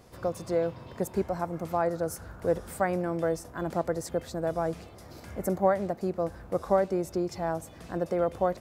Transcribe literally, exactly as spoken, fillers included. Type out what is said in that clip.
Difficult to do because people haven't provided us with frame numbers and a proper description of their bike. It's important that people record these details and that they report